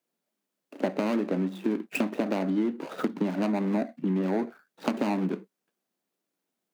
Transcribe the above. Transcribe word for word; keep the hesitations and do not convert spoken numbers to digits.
La parole est à Monsieur Jean-Pierre Barbier, pour soutenir l'amendement numéro cent quarante-deux.